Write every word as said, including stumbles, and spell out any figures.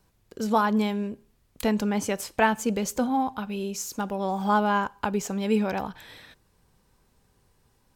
zvládnem tento mesiac v práci bez toho, aby ma bola hlava, aby som nevyhorela.